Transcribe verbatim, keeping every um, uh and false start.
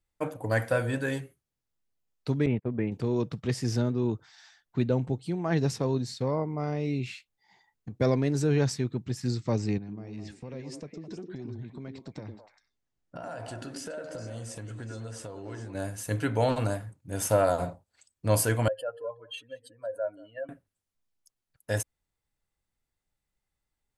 Pô, como é que tá a vida aí? Tô bem, tô bem. Tô, tô precisando cuidar um pouquinho mais da saúde só, mas pelo menos eu já sei o que eu preciso fazer, né? Mas fora isso, tá tudo tranquilo. E como é que tu tá? Ah, aqui tudo certo também, sempre cuidando da saúde, né? Sempre bom, né? Nessa, não sei como é que é a tua rotina aqui, mas a minha é